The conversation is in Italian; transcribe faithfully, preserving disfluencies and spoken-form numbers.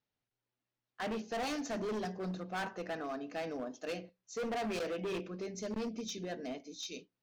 A differenza della controparte canonica, inoltre, sembra avere dei potenziamenti cibernetici.